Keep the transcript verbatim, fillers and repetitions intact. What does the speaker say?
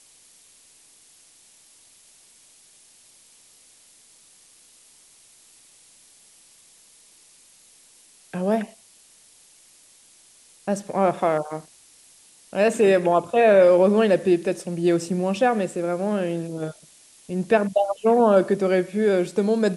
Ah ouais? À ce point. Oh là là. Ouais, c'est bon après, euh, heureusement, il a payé peut-être son billet aussi moins cher, mais c'est vraiment une, une perte d'argent euh, que tu aurais pu euh, justement mettre